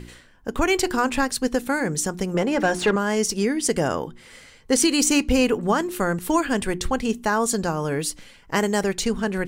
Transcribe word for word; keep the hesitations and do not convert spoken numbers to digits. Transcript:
according to contracts with the firm, something many of us surmised years ago. The C D C paid one firm four hundred twenty thousand dollars and another two hundred